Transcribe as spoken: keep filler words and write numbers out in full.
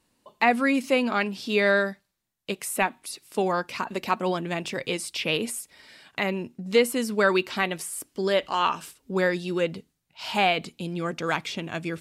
everything on here except for ca- the Capital One venture is Chase. And this is where we kind of split off where you would head in your direction of your